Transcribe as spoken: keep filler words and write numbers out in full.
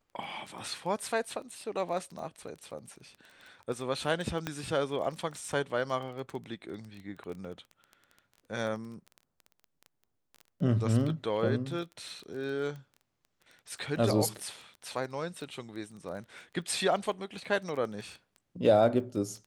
Oh, war es vor zweihundertzwanzig oder war es nach zweihundertzwanzig? Also wahrscheinlich haben die sich ja so Anfangszeit Weimarer Republik irgendwie gegründet. Ähm, Das Mhm, dann, bedeutet, äh, es könnte also auch es, z- zweitausendneunzehn schon gewesen sein. Gibt es vier Antwortmöglichkeiten oder nicht? ja, gibt es.